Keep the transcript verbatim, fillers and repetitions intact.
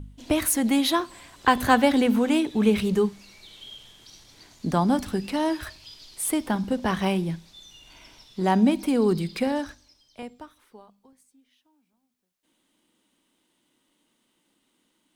perce déjà à travers les volets ou les rideaux. Dans notre cœur, c'est un peu pareil. La météo du cœur est parfois aussi changeante.